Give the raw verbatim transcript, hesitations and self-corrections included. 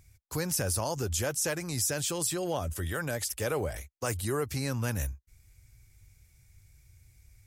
Quince has all the jet-setting essentials you'll want for your next getaway, like European linen,